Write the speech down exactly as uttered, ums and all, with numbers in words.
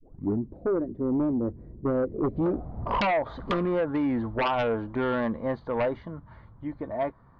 Important to remember that if you cross any of these wires during installation, you can act